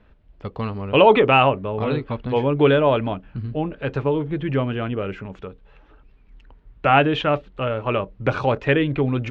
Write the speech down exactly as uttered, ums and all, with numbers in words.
فکر کنم آره. حالا اوکی به هر حال به عنوان گلر آلمان اون اتفاقی که تو جام جهانی براشون افتاد، بعدش رفت حالا به خاطر اینکه اونو